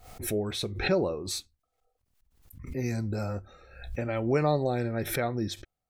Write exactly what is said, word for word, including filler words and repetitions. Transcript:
for some pillows. And uh, and I went online and I found these